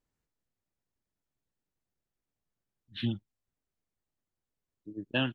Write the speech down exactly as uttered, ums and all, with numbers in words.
Hı. Güzel.